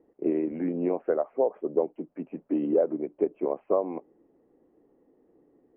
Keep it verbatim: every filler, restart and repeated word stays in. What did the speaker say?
et l'union fait la force. Donc, tout petit pays a donné tête ensemble